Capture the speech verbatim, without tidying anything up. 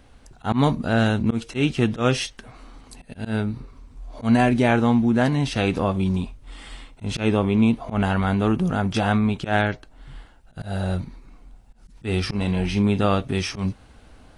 اما نکته‌ای که داشت هنرگردان بودن شهید آوینی. شهید آوینی هنرمندا رو دورم جمع میکرد، بهشون انرژی میداد، بهشون